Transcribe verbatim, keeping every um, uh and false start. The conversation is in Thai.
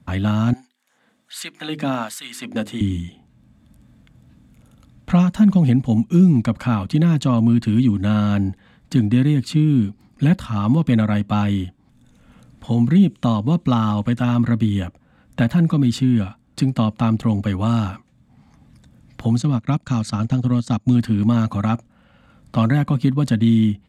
หลายล้านสิบนาฬิกาสี่สิบนาทีพระท่านคงเห็นผมอึ้งกับข่าวที่หน้าจอมือถืออยู่นานจึงได้เรียกชื่อและถามว่าเป็นอะไรไปผมรีบตอบว่าเปล่าไปตามระเบียบแต่ท่านก็ไม่เชื่อจึงตอบตามตรงไปว่าผมสมัครรับข่าวสารทางโทรศัพท์มือถือมาขอรับตอนแรกก็คิดว่าจะดี